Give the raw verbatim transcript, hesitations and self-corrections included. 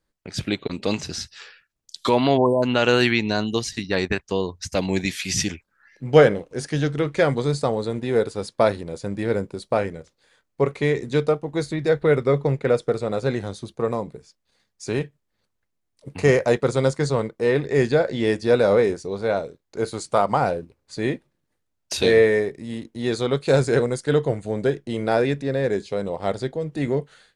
Me explico, entonces, ¿cómo voy a andar adivinando si ya hay de todo? Está muy difícil. Bueno, es que yo creo que ambos estamos en diversas páginas, en diferentes páginas, porque yo tampoco estoy de acuerdo con que las personas elijan sus pronombres, ¿sí? Ujú. Que hay personas que son él, ella y ella a la vez, o sea, eso está mal, ¿sí? Sí, Eh, y, y eso lo que hace a uno es que lo confunde y nadie tiene derecho a enojarse contigo